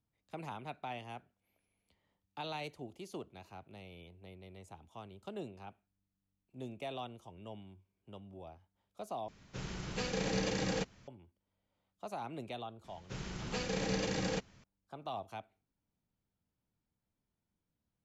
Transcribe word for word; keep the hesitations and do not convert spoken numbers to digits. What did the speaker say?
คำถามถัดไปครับอะไรถูกที่สุดนะครับในในในในสามข้อนี้ข้อหนึ่งครับหนึ่งแกลลอนของนมนมวัวข้อสองข้อสามหนึ่งแกลลอนของคำตอบครับ